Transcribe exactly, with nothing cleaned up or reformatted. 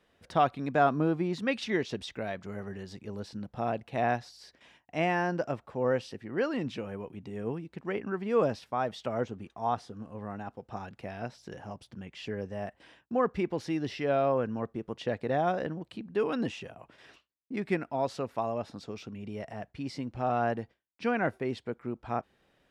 talking about movies, make sure you're subscribed wherever it is that you listen to podcasts. And, of course, if you really enjoy what we do, you could rate and review us. Five stars would be awesome over on Apple Podcasts. It helps to make sure that more people see the show and more people check it out, and we'll keep doing the show. You can also follow us on social media at PiecingPod. Join our Facebook group, Pop